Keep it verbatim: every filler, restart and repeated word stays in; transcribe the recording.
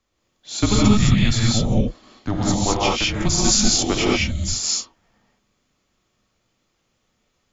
Simultaneously, there was much emphasis on special sheets.